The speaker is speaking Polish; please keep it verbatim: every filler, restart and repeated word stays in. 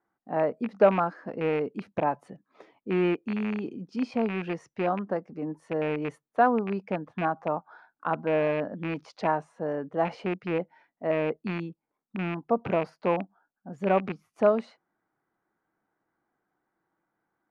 E, i w domach, y, i w pracy. I i dzisiaj już jest piątek, więc, y, jest cały weekend na to, aby mieć czas, y, dla siebie, y, i, mm, po prostu zrobić coś